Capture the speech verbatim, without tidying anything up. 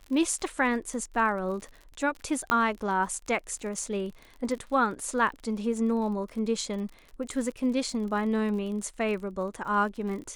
Mister Francis Barold dropped his eyeglass dexterously and at once slapped into his normal condition, which was a condition by no means favourable to argument.